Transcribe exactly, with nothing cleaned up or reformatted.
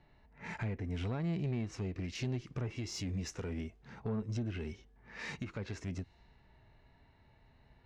А это нежелание имеет своей причиной профессию мистера Ви. Он диджей. И в качестве диджея